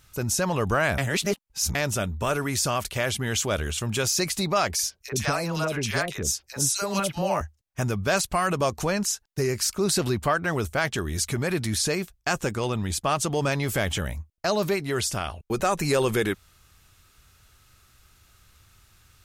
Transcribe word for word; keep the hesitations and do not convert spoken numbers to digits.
than similar brands. Stands on buttery soft cashmere sweaters from just sixty bucks, Italian leather jackets, and so much more. And the best part about Quince, they exclusively partner with factories committed to safe, ethical, and responsible manufacturing. Elevate your style without the elevated